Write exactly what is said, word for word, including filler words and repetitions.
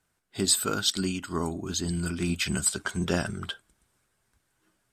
His first lead role was in "The Legion of the Condemned".